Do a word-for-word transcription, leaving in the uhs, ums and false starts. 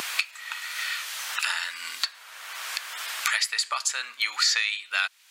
and press this button, you'll see that